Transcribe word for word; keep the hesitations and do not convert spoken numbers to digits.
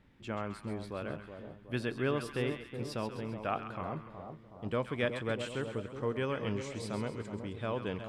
John's newsletter, visit real estate consulting dot com. And don't forget to register for the Pro Dealer Industry Summit, which will be held in